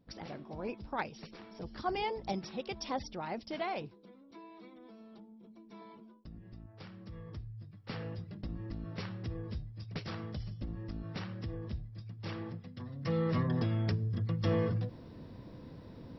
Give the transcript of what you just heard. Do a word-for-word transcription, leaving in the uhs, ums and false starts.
at a great price. So come in and take a test drive today.